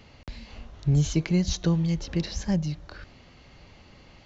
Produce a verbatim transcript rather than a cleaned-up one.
не секрет что у меня теперь в садик